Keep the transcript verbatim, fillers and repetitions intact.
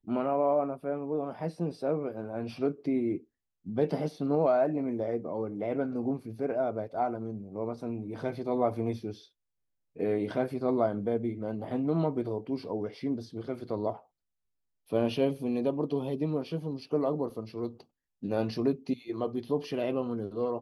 ما انا بقى انا فاهم برضه، انا حاسس ان السبب ان انشيلوتي بقيت احس ان هو اقل من اللعيبه، او اللعيبه النجوم في الفرقه بقت اعلى منه، اللي هو مثلا يخاف يطلع فينيسيوس، آه، يخاف يطلع امبابي، مع ان ان هم ما بيضغطوش او وحشين بس بيخاف يطلعهم. فانا شايف ان ده برضه هي دي، انا شايف المشكله الاكبر في انشيلوتي، ان انشيلوتي ما بيطلبش لعيبه من الاداره،